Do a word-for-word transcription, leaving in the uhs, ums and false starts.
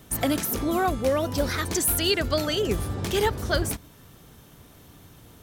and explore a world you'll have to see to believe. Get up close.